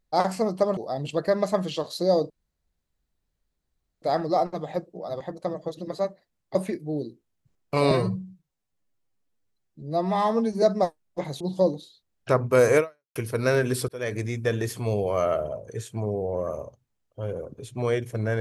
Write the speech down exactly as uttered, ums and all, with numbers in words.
احسن من تامر. انا مش بتكلم مثلا في الشخصيه والتعامل، لا انا بحبه، انا بحب تامر حسني مثلا. هو في قبول، اه. فاهم. انما عمرو دياب ما بحسوش خالص. طب ايه رايك في الفنان اللي لسه طالع جديد ده اللي اسمه آه اسمه آه آه، اسمه ايه الفنان